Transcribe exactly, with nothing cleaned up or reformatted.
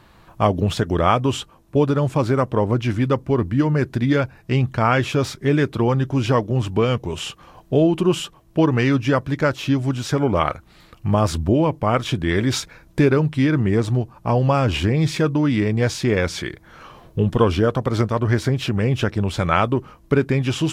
Alguns segurados poderão fazer a prova de vida por biometria em caixas eletrônicos de alguns bancos, outros por meio de aplicativo de celular, mas boa parte deles terão que ir mesmo a uma agência do I N S S. Um projeto apresentado recentemente aqui no Senado pretende suspender